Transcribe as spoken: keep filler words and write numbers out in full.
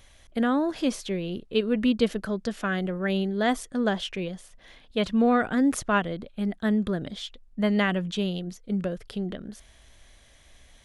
In all history, it would be difficult to find a reign less illustrious, yet more unspotted and unblemished, than that of James in both kingdoms.